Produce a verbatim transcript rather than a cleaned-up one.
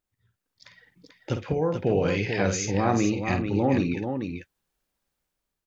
The poor boy has salami and bologna